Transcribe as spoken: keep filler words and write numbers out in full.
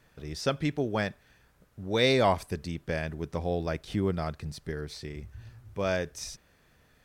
Some people went way off the deep end with the whole like QAnon conspiracy, but